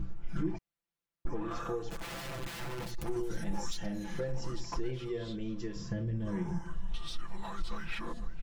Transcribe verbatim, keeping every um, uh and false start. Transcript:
Youth Police Force School and Saint Francis Xavier Major Seminary. Civilization.